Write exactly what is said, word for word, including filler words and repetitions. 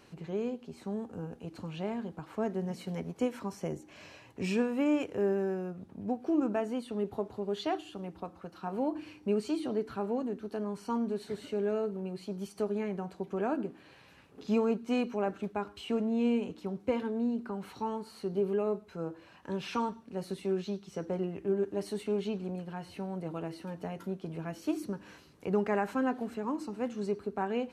immigrées qui sont euh, étrangères et parfois de nationalité française. Je vais euh, beaucoup me baser sur mes propres recherches, sur mes propres travaux, mais aussi sur des travaux de tout un ensemble de sociologues, mais aussi d'historiens et d'anthropologues, qui ont été pour la plupart pionniers et qui ont permis qu'en France se développe un champ de la sociologie qui s'appelle la sociologie de l'immigration, des relations interethniques et du racisme. Et donc à la fin de la conférence, en fait, je vous ai préparé